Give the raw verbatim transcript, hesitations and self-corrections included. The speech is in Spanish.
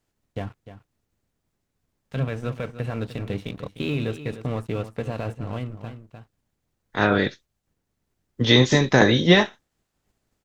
Ya, ya. Pero pues eso fue pesando ochenta y cinco kilos, que es como si vos pesaras noventa. A ver, yo en sentadilla